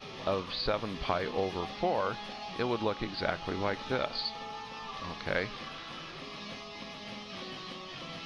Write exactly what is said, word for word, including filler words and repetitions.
of seven pi over four, it would look exactly like this. Okay?